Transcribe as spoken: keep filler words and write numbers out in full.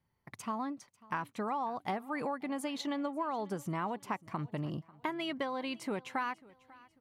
talent. After all, every organization in the world is now a tech company, and the ability to attract